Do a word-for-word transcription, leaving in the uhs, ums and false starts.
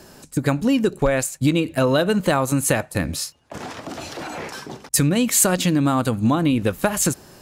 To complete the quest, you need eleven thousand septims. To make such an amount of money, the fastest